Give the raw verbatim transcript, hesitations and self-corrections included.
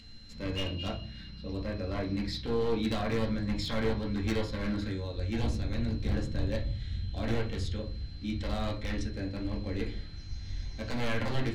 ಇದೆ ಅಂತ. ಸೊ ಗೊತ್ತಾಯ್ತಲ್ಲ. ಈಗ ನೆಕ್ಸ್ಟ್ ಇದು ಆಡಿಯೋ ಆದ್ಮೇಲೆ ನೆಕ್ಸ್ಟ್ ಆಡಿಯೋ ಬಂದು ಹೀರೋ ಸೆವೆನ್. ಸೊ ಇವಾಗ ಹೀರೋ ಸೆವೆನ್ ಅಲ್ಲಿ ಕೇಳಿಸ್ತಾ ಇದೆ ಆಡಿಯೋ ಟೆಸ್ಟು, ಈ ಥರ ಕೇಳಿಸುತ್ತೆ ಅಂತ ನೋಡ್ಕೊಳ್ಳಿ. ಯಾಕಂದರೆ ಎರಡರಲ್ಲೂ